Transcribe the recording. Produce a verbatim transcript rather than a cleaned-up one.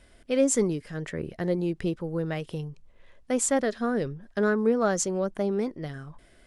It is a new country and a new people we're making. They said at home, and I'm realizing what they meant now.